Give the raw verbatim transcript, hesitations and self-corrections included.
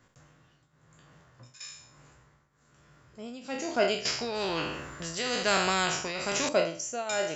я не хочу ходить в школу сделать домашку я хочу ходить в садик